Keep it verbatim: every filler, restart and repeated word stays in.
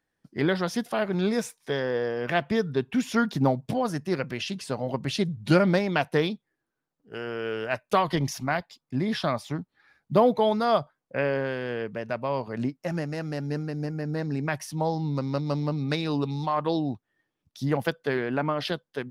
Et là, je vais essayer de faire une liste euh, rapide de tous ceux qui n'ont pas été repêchés, qui seront repêchés demain matin euh, à Talking Smack, les chanceux. Donc, on a euh, ben, d'abord les M M M, M M M, M M M, les Maximum Male Model qui ont fait euh, la manchette